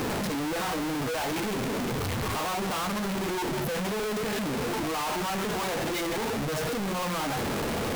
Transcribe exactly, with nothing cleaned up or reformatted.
ചെയ്യാമെന്നുണ്ട് idea ഉണ്ട്. അപ്പൊ അത് കാണുന്ന ഒരു സെൻട്രലൈസേഷൻ ഉണ്ട്. നിങ്ങൾ ആദ്യമായിട്ട് പോയി അറ്റൻഡ് ചെയ്യുമ്പോൾ ജസ്റ്റ് നിങ്ങളൊന്നാണ്